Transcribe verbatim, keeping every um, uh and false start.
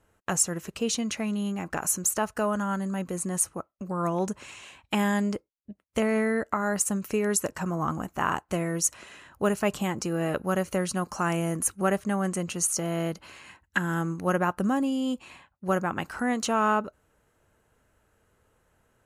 a certification training. I've got some stuff going on in my business w- world. And there are some fears that come along with that. There's, what if I can't do it? What if there's no clients? What if no one's interested? Um, what about the money? What about my current job?